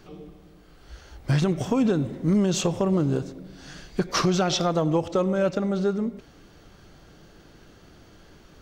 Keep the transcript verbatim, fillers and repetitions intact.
Men aytdim, qo'y dedim, men so'qirman dedi. E ko'z ochiq odamni o'qitalmayapmiz dedim.